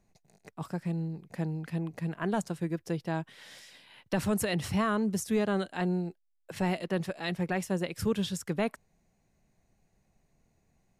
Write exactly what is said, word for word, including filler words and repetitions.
auch gar keinen kein, kein, kein Anlass dafür gibt, sich da davon zu entfernen, bist du ja dann ein, ein vergleichsweise exotisches Gewächs.